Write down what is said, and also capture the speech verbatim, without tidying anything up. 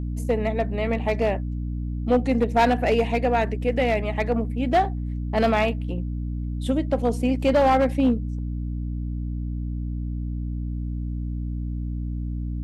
بس ان احنا بنعمل حاجة ممكن تنفعنا في اي حاجة بعد كده، يعني حاجة مفيدة، انا معاكي. شوفي التفاصيل كده واعرفيني.